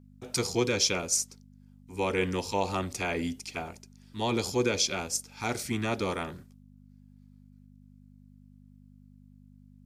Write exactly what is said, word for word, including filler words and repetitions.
خودش است. وار نخا هم تایید کرد. مال خودش است، حرفی ندارم.